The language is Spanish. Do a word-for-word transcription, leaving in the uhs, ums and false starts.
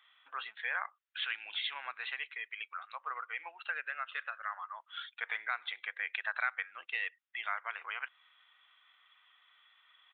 ejemplo, sincera, soy muchísimo más de series que de películas, ¿no? Pero porque a mí me gusta que tengan cierta trama, ¿no? Que te enganchen, que te, que te atrapen, ¿no? Y que digas, vale, voy a ver